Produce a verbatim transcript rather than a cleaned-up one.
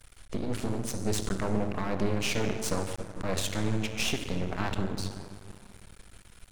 The influence of this predominant idea showed itself by a strange shifting of atoms.